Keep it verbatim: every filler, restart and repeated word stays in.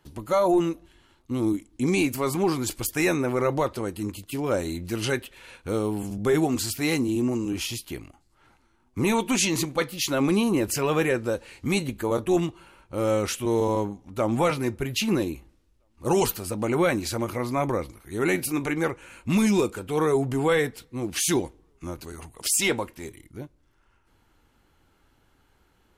Пока он ну, имеет возможность постоянно вырабатывать антитела и держать э, в боевом состоянии иммунную систему. Мне вот очень симпатично мнение целого ряда медиков о том, э, что там важной причиной роста заболеваний самых разнообразных является, например, мыло, которое убивает ну, все на твоих руках, все бактерии, да?